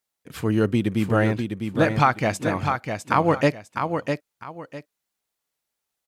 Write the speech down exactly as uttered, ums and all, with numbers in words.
for your B two B brand. B two B brand. Let podcast down. Let podcast down. Our ex, our ex, our ex.